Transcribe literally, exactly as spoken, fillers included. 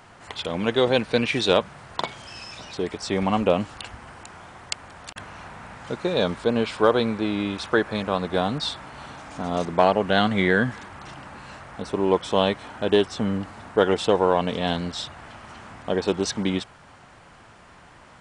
So I'm going to go ahead and finish these up so you can see them when I'm done. Okay, I'm finished rubbing the spray paint on the guns. Uh, the bottle down here, that's what it looks like. I did some regular silver on the ends. Like I said, this can be used